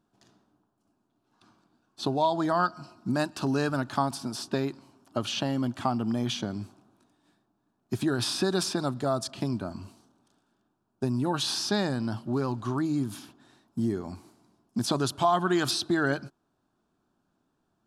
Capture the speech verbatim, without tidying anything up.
So while we aren't meant to live in a constant state of shame and condemnation, if you're a citizen of God's kingdom, then your sin will grieve you. And so this poverty of spirit